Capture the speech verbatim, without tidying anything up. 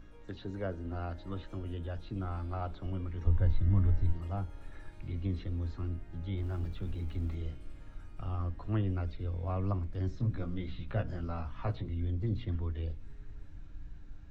这次这个人啊，老是同我家去拿啊，从我们这头开始，我都听了，给跟节目上已经那个就给跟的啊，空也那就我浪等是个没时间的啦，还是个原定全部的。